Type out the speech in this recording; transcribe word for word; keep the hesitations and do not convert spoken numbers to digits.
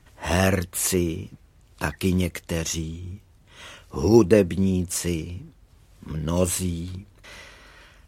herci taky někteří, hudebníci mnozí.